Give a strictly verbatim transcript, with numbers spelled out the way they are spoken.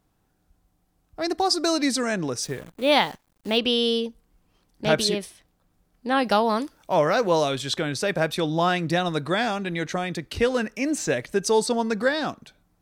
I mean, the possibilities are endless here. Yeah. Maybe, maybe you... if... No, go on. All right, well, I was just going to say, perhaps you're lying down on the ground and you're trying to kill an insect that's also on the ground.